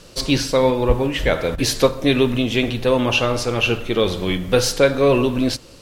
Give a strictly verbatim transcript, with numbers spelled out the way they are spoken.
z całą Europą i światem. Istotnie Lublin dzięki temu ma szansę na szybki rozwój. Bez tego Lublin